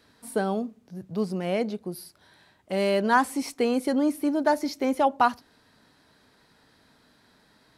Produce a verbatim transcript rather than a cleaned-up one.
ação dos médicos é, na assistência, no ensino da assistência ao parto.